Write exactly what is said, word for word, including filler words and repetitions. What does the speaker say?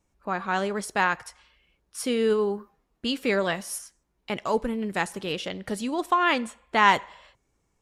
who I highly respect, to be fearless and open an investigation, because you will find that